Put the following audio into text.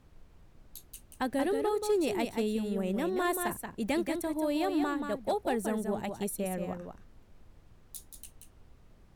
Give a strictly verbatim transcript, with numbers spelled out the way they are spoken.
A garin Bauchi ne ake yin wainan masa, idan ka taho yamma da ƙofar Zango ake sayarwa.